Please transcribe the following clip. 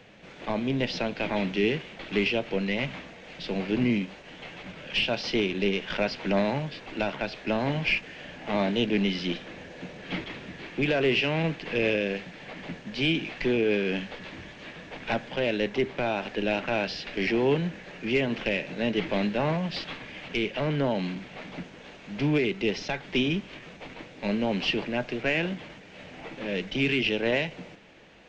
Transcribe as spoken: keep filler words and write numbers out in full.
En mille neuf cent quarante-deux, les Japonais sont venus chasser les races blanches, la race blanche en Indonésie. Oui, la légende euh, dit que après le départ de la race jaune viendrait l'indépendance et un homme doué de Sakti, un homme surnaturel, euh, dirigerait